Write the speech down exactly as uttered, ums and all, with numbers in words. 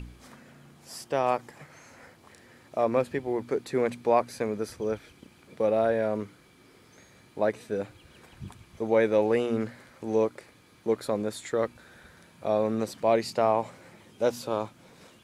stock. Uh, most people would put two inch blocks in with this lift, but I um, like the the way the lean look looks on this truck, uh, on this body style. That's uh,